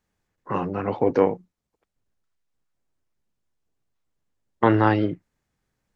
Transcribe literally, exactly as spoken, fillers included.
あ、なるほど。あ、ない。